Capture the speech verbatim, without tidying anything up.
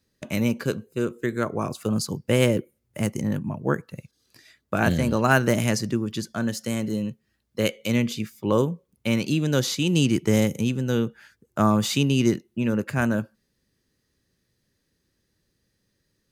and then couldn't feel, figure out why I was feeling so bad at the end of my workday. But I mm. think a lot of that has to do with just understanding that energy flow. And even though she needed that, and even though um, she needed, you know, to kind of